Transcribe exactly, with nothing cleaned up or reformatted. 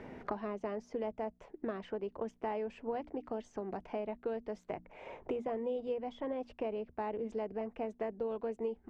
Székelyházán született, második osztályos volt, mikor Szombathelyre költöztek. tizennégy évesen egy kerékpár üzletben kezdett dolgozni,